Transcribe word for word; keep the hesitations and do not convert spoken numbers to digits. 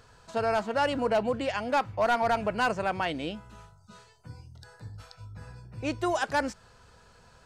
Saudara-saudari muda-mudi anggap orang-orang benar selama ini, itu akan